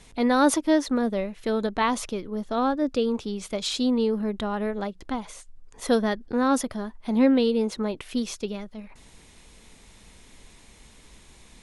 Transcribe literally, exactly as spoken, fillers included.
and Nausicaa's mother filled a basket with all the dainties that she knew her daughter liked best, so that Nausicaa and her maidens might feast together.